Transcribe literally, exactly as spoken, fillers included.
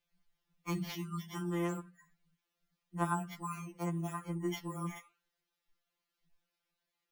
and choose to live God's way and not in this world.